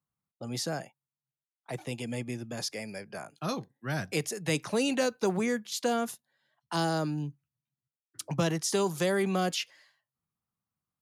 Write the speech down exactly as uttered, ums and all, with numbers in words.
let me say, I think it may be the best game they've done. Oh, rad. It's they cleaned up the weird stuff, um, but it's still very much